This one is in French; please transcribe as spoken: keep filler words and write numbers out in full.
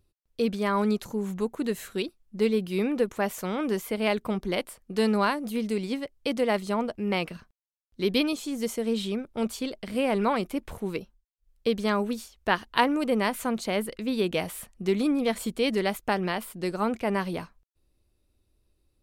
Eh bien, on y trouve beaucoup de fruits, de légumes, de poissons, de céréales complètes, de noix, d'huile d'olive et de la viande maigre. Les bénéfices de ce régime ont-ils réellement été prouvés? Eh bien oui, par Almudena Sánchez Villegas, de l'Université de Las Palmas de Gran Canaria.